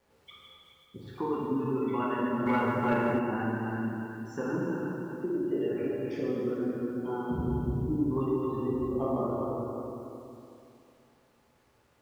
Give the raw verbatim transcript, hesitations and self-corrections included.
Scored with one and one five and seven. The children and he would do Allah.